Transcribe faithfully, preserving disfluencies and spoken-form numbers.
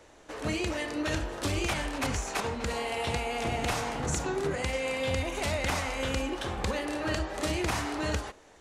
We win with we end this whole masquerade. When will we win with